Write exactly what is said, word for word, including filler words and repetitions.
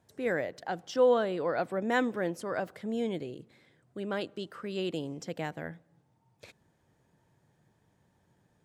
spirit of joy or of remembrance or of community we might be creating together.